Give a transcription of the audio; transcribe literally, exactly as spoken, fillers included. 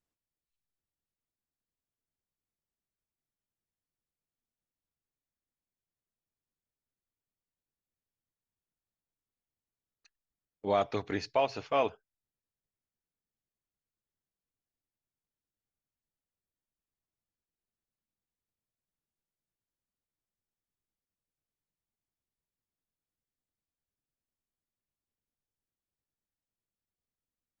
O ator principal, você fala?